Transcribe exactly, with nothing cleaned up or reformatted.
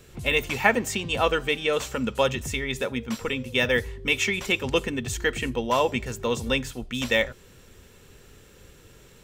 And if you haven't seen the other videos from the budget series that we've been putting together, make sure you take a look in the description below because those links will be there.